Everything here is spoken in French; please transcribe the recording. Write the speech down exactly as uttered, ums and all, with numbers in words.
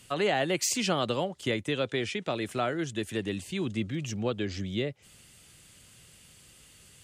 Parler à Alexis Gendron, qui a été repêché par les Flyers de Philadelphie au début du mois de juillet.